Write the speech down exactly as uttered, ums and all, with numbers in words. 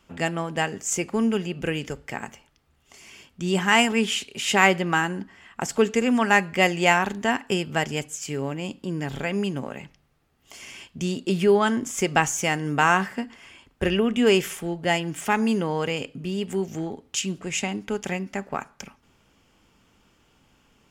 Dal secondo libro di Toccate. Di Heinrich Scheidemann ascolteremo la Gagliarda e variazione in Re minore. Di Johann Sebastian Bach, preludio e fuga in Fa minore B W V cinquecentotrentaquattro.